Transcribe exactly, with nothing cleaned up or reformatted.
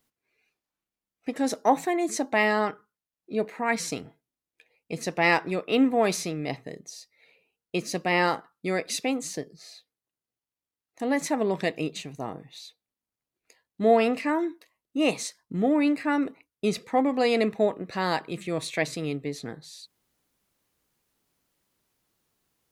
Because often it's about your pricing. It's about your invoicing methods. It's about your expenses. So let's have a look at each of those. More income? Yes, more income is probably an important part if you're stressing in business.